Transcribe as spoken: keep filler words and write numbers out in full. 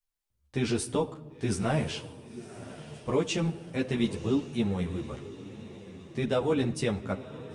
Ты жесток, ты знаешь. Впрочем, это ведь был и мой выбор. Ты доволен тем, как